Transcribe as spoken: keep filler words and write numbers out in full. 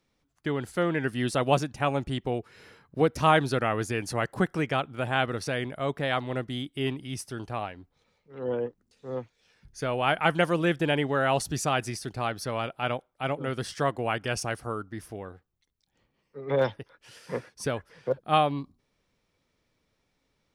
doing phone interviews, I wasn't telling people what time zone I was in. So I quickly got into the habit of saying, okay, I'm going to be in Eastern time. Right. Uh. So I, I've never lived in anywhere else besides Eastern time. So I, I don't, I don't know the struggle. I guess I've heard before. so, um,